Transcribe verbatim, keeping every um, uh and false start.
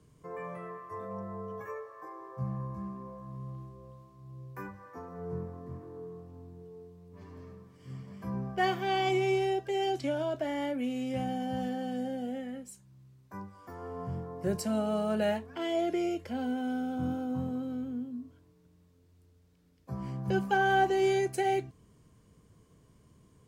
The higher you build your barriers, the taller I become. The farther you take